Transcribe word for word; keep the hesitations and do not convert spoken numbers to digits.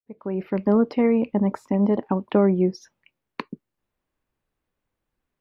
typically for military and extended outdoor use.